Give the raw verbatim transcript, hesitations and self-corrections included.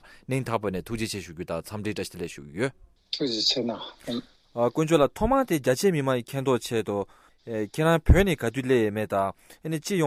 냉타번에 두지체 슈기다 삼제자실레 슈기요 두지체나 아 군조라 토마테 자체 미마이 켄도체도 에 기나 표현이 가둘레메다 에니 지